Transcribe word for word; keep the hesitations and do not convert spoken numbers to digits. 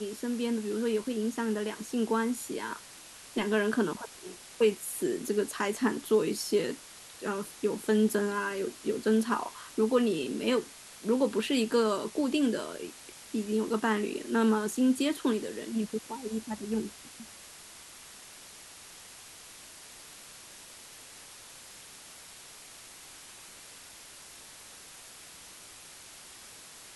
你身边的，比如说也会影响你的两性关系啊，两个人可能会为此这个财产做一些呃有纷争啊，有有争吵。如果你没有，如果不是一个固定的已经有个伴侣，那么新接触你的人，你会怀疑他的用心。